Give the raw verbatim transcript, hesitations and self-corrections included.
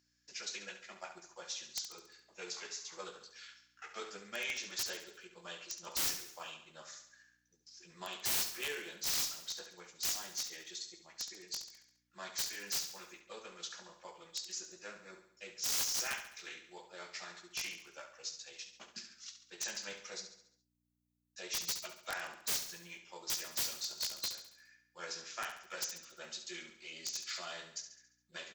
interesting, then come back with questions for those bits that are relevant. But the major mistake that people make is not simplifying enough. In my experience, I'm stepping away from science here just to give my experience, my experience, one of the other most common problems is that they don't know exactly what they are trying to achieve with that presentation. They tend to make presentations about the new policy on so-and-so and so-and-so, whereas in fact the best thing for them to do is to try and make